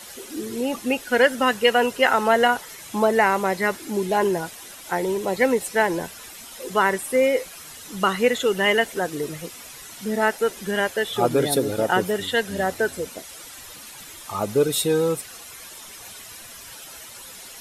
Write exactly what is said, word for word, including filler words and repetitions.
मी मी खरंच भाग्यवान की आम्हाला मला माझ्या मुलांना आणि माझ्या मिस्टरांना वारसे बाहेर शोधायलाच लागले नाही. घरातच घरातच आदर्श घरात आदर्श घरातच होता. आदर्श